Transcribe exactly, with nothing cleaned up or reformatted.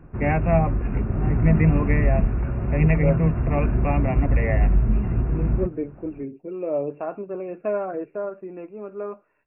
क्या था, इतने दिन हो गए यार, कहीं ना कहीं तो प्लान बनाना पड़ेगा यार। बिल्कुल बिल्कुल बिल्कुल साथ में चलेंगे। ऐसा ऐसा सीन है कि मतलब